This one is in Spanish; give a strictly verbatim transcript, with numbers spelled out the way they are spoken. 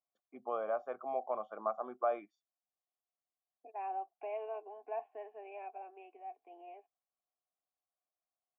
y poder hacer como conocer más a mi país. Claro, Pedro, un placer sería para mí ayudarte en eso.